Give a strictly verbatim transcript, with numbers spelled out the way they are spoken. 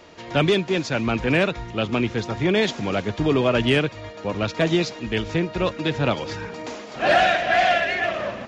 También piensan mantener las manifestaciones como la que tuvo lugar ayer por las calles del centro de Zaragoza.